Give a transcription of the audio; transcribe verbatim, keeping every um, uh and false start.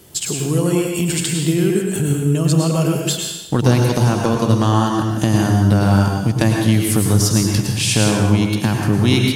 Just a really interesting dude who knows a lot about hoops. We're thankful to have both of them on, and uh, we thank you for listening to the show week after week.